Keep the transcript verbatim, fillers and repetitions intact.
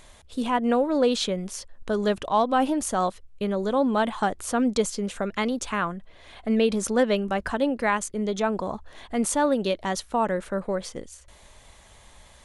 He had no relations, but lived all by himself in a little mud hut some distance from any town, and made his living by cutting grass in the jungle and selling it as fodder for horses.